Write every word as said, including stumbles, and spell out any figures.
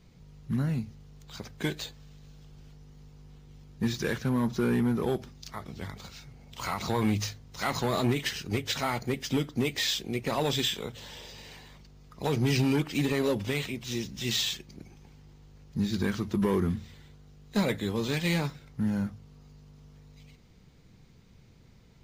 Nee. Het gaat kut. Is het echt helemaal op de, je bent op? Ah, ja, het, het gaat gewoon niet. Het gaat gewoon aan niks. Niks gaat, niks lukt, niks. niks alles is... Uh, alles mislukt. Iedereen loopt weg. Het is, het is... Je zit echt op de bodem. Ja, dat kun je wel zeggen, ja. Ja.